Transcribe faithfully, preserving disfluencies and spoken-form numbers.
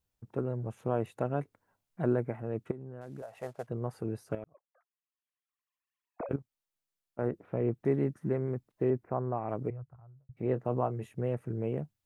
ابتدى المشروع يشتغل، قال لك احنا نبتدي نرجع شركة النصر للسيارات. حلو. في- فيبتدي تلم، تبتدي تصنع عربيات عندك، هي طبعا مش مية في المية،